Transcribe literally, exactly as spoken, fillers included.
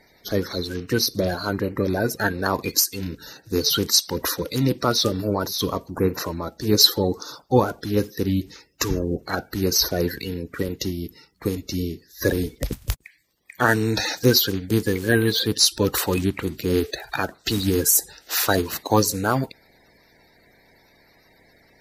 So it was reduced by a hundred dollars, and now it's in the sweet spot for any person who wants to upgrade from a P S four or a P S three to a P S five in twenty twenty-three. And this will be the very sweet spot for you to get a P S five, because now